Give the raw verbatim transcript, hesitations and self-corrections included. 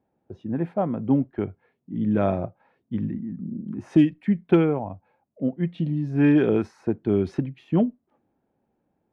fascinait les femmes. Donc, heu, il a il il ses tuteurs ont utilisé, heu, cette, heu, séduction